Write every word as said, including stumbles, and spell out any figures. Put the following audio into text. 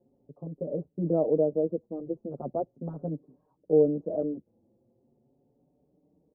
kommt der echt wieder oder soll ich jetzt mal ein bisschen Rabatt machen? Und ähm,